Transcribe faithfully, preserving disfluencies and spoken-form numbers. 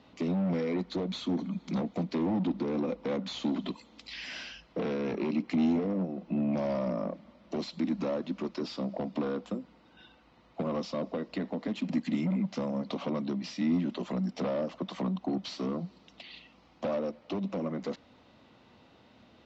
tem um mérito absurdo, né? O conteúdo dela é absurdo. É, ele cria uma possibilidade de proteção completa com relação a qualquer, qualquer tipo de crime. Então, eu estou falando de homicídio, estou falando de tráfico, estou falando de corrupção, para todo parlamentar